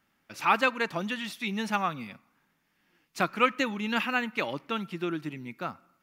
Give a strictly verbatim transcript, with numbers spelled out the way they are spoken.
사자굴에 던져질 수도 있는 상황이에요. 자, 그럴 때 우리는 하나님께 어떤 기도를 드립니까?